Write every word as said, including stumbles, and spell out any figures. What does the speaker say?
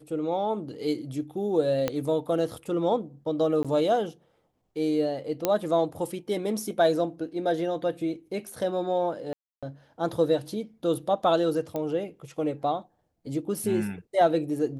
tout le monde et du coup, euh, ils vont connaître tout le monde pendant le voyage. Et, euh, et toi, tu vas en profiter, même si par exemple, imaginons toi, tu es extrêmement euh, introverti, tu n'oses pas parler aux étrangers que tu connais pas. Et du coup, c'est Hmm. c'est avec des,